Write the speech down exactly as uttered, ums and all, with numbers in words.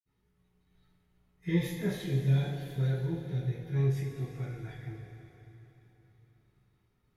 Esta ciudad fue ruta de tránsito para la gente.